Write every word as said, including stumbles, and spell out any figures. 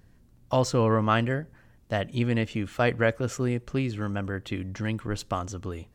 Also a reminder that even if you fight recklessly, please remember to drink responsibly.